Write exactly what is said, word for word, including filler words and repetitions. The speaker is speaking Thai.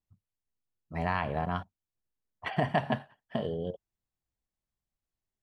ไม่ได้อีกแล้วเนาะเออ